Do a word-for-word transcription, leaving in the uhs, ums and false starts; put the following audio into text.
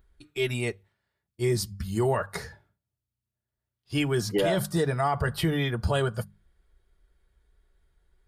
idiot is Bjork. He was yeah. gifted an opportunity to play with the